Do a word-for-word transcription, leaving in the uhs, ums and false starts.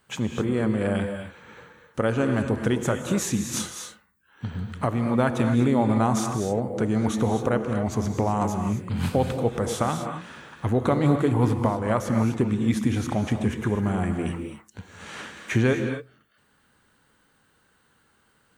príjem je, prežeňme to, tridsať tisíc a vy mu dáte milión na stôl, tak jemu z toho prepne, on sa zblázni, odkope sa a v okamihu, keď ho zbalia, si môžete byť istí, že skončíte v ťurme aj vy. Čiže